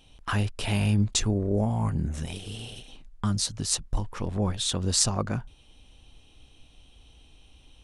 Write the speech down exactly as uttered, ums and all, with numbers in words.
"I came to warn thee," answered the sepulchral voice of the saga.